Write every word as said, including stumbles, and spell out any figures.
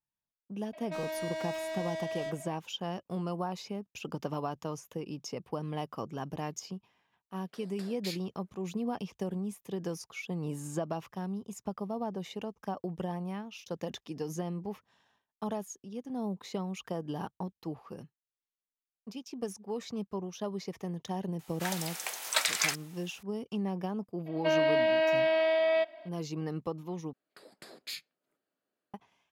Dlatego córka wstała tak jak zawsze, umyła się, przygotowała tosty i ciepłe mleko dla braci, a kiedy jedli, opróżniła ich tornistry do skrzyni z zabawkami i spakowała do środka ubrania, szczoteczki do zębów oraz jedną książkę dla otuchy. Dzieci bezgłośnie poruszały się w ten czarny poranek, potem wyszły i na ganku włożyły buty. Na zimnym podwórzu